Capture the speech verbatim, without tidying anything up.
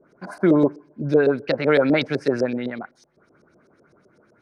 to the category of matrices and linear maps.